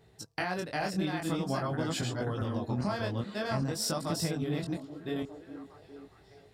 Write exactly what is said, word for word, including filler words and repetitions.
added as needed for the water production or the local climate. And this self-contained unit